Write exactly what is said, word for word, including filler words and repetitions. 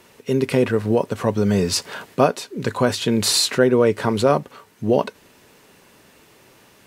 indicator of what the problem is. But the question straight away comes up, what